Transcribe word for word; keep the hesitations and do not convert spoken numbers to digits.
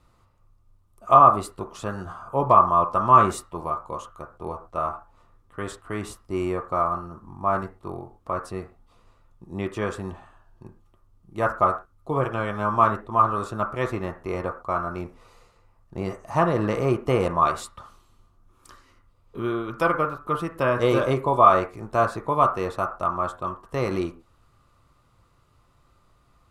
aavistuksen Obamalta maistuva, koska tuota Chris Christie, joka on mainittu paitsi New Jerseyn jatkaa kuvernöörinä, on mainittu mahdollisena presidenttiehdokkaana, niin, niin hänelle ei tee maistu. Tarkoitatko sitä, että... Ei, ei kova, ei, tässä kova tee saattaa maistua, mutta tee liikaa.